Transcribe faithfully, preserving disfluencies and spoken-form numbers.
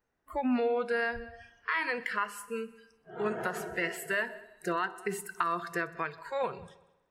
Kommode, einen Kasten und das Beste, dort ist auch der Balkon.